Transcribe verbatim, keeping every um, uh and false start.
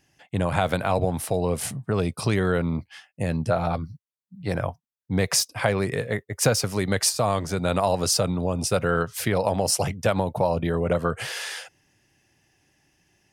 you know, have an album full of really clear and, and, um, you know, mixed, highly, excessively mixed songs, and then all of a sudden ones that are feel almost like demo quality or whatever.